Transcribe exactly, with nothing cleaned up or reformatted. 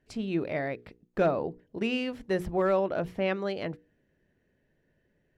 to you, Eric. Go. Leave this world of family and